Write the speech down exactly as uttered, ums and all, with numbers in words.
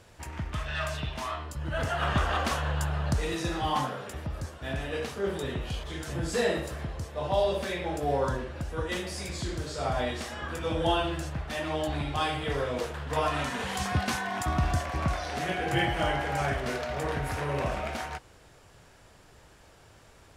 Nothing else you want. It is an honor and a privilege to present the Hall of Fame Award for M C Supersize to the one and only my hero, Ron English. We hit the big time tonight with Morgan Furlong.